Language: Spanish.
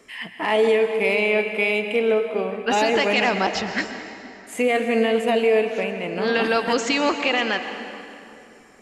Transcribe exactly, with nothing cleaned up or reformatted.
Ay, ok, ok, qué loco. Ay, Resulta que era bueno. macho. Sí, al final salió el peine, ¿no? Lo, lo pusimos que era nat-